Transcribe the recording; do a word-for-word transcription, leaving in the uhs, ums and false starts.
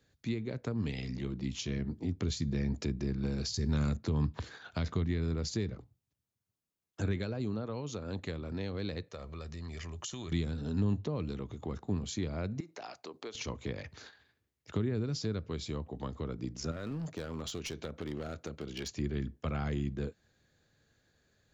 spiegata meglio, dice il Presidente del Senato al Corriere della Sera. Regalai una rosa anche alla neoeletta Vladimir Luxuria. Non tollero che qualcuno sia additato per ciò che è. Il Corriere della Sera poi si occupa ancora di Zan, che ha una società privata per gestire il Pride